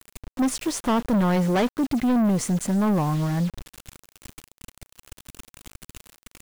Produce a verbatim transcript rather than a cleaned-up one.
Mistress thought the noise likely to be a nuisance in the long run.